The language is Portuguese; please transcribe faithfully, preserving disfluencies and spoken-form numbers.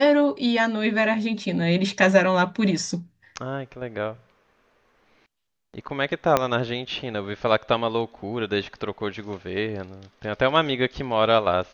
brasileiro e a noiva era argentina. Eles casaram lá por isso. Ai, que legal. E como é que tá lá na Argentina? Eu ouvi falar que tá uma loucura desde que trocou de governo. Tem até uma amiga que mora lá.